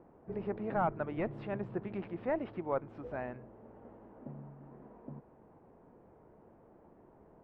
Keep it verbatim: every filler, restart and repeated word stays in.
Wirklicher Piraten, aber jetzt scheint es da wirklich gefährlich geworden zu sein.